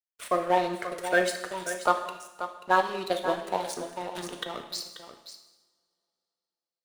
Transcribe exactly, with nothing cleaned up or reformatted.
For rank, the first class stock, valued at one thousand pounds.